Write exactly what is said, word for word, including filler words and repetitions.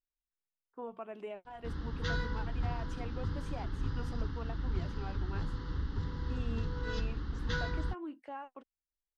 como para el Día de Madres, como que toque mariachi, algo especial, sí, no solo con la comida, sino algo más. Y, y resulta que está muy caro